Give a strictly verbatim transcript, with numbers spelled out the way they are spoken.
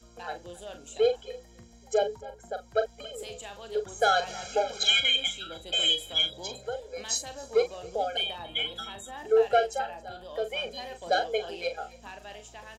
برگزار می شود. سید جواد قطب مدیر شیلات گلستان گفت مصب گرگان به دریای خزر برای تردد آسان‌تر قایق‌های پرورش دهنده